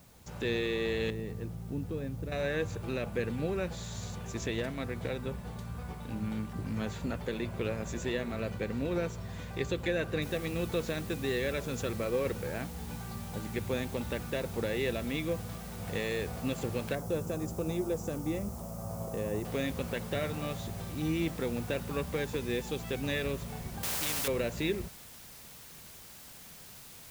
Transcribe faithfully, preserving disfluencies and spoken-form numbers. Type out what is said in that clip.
Este, el punto de entrada es Las Bermudas, así se llama, Ricardo. No es una película, así se llama, Las Bermudas. Y esto queda treinta minutos antes de llegar a San Salvador, ¿verdad? Así que pueden contactar por ahí al amigo. Eh, nuestros contactos están disponibles también. Eh, ahí pueden contactarnos y preguntar por los precios de esos terneros Indo Brasil.